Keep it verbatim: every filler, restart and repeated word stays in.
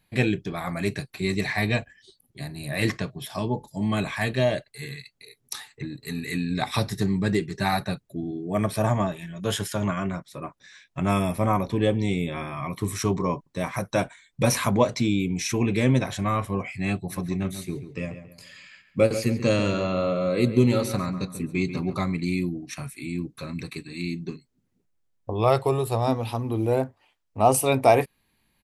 اللي بتبقى عملتك هي دي الحاجة. يعني عيلتك واصحابك هم الحاجة آه، ال- ال- اللي حطت المبادئ بتاعتك و... وانا بصراحة ما يعني ما اقدرش استغنى عنها بصراحة. انا فانا على طول يا ابني آه، على طول في شبرا بتاع، حتى بسحب وقتي من الشغل جامد عشان اعرف اروح هناك وافضي نفسي وبتاع. بس انت ايه الدنيا اصلا عندك في البيت؟ ابوك عامل ايه ومش عارف ايه والكلام ده كده؟ ايه الدنيا؟ والله كله تمام الحمد لله. انا اصلا انت عارف